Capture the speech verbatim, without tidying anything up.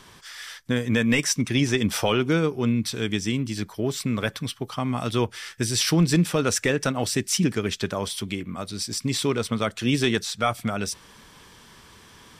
in der nächsten Krise in Folge und äh, wir sehen diese großen Rettungsprogramme. Also es ist schon sinnvoll, das Geld dann auch sehr zielgerichtet auszugeben. Also es ist nicht so, dass man sagt, Krise, jetzt werfen wir alles.